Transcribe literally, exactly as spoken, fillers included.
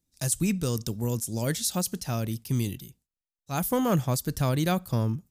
as we build the world's largest hospitality community. Platform on Hospitality dot com